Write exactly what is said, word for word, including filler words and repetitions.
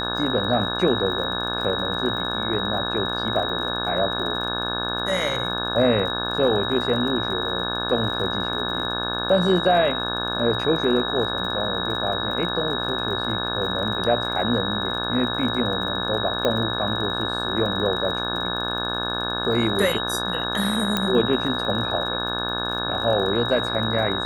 基本上救的人可能是比医院那救几百个人还要多。对，哎，所以我就先入学了动物科技学系。但是在呃求学的过程中，我就发现，哎，动物科学系可能比较残忍一点，因为毕竟我们都把动物当作是食用肉在处理，所以我就我就去重考了。然后我又再参加一次